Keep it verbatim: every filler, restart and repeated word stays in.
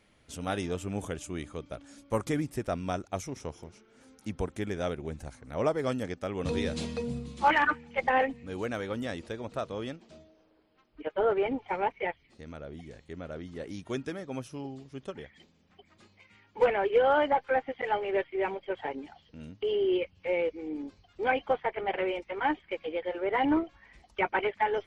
su marido, su mujer, su hijo, tal. ¿Por qué viste tan mal a sus ojos y por qué le da vergüenza ajena? Hola, Begoña, ¿qué tal? Buenos días. Hola, ¿qué tal? Muy buena, Begoña. ¿Y usted cómo está? ¿Todo bien? Yo todo bien, muchas gracias. Qué maravilla, qué maravilla. Y cuénteme, ¿cómo es su, su historia? Bueno, yo he dado clases en la universidad muchos años mm. y eh, no hay cosa que me reviente más que que llegue el verano, que aparezcan los